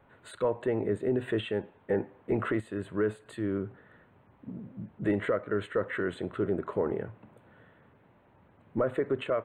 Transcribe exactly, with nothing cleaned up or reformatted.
Sculpting is inefficient and increases risk to the intraocular structures, including the cornea. Myphaco chalk